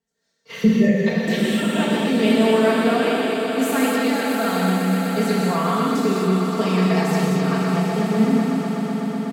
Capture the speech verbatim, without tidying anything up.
You may know where I'm going. This idea of, um, is it wrong to play your best and not let them win?